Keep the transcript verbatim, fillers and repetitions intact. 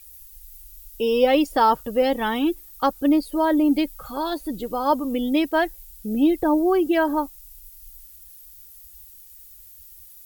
ए आई software राहें अपने सोआलें दे खास जवाब मिलने पर में टऊ होई गेआ हा।